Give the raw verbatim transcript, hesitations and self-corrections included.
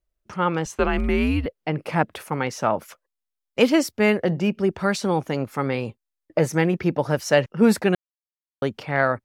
promise that I made and kept for myself. It has been a deeply personal thing for me. As many people have said, who's going to really care